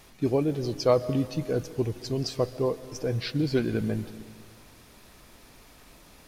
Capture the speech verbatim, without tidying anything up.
Die Rolle der Sozialpolitik als Produktionsfaktor ist ein Schlüsselelement.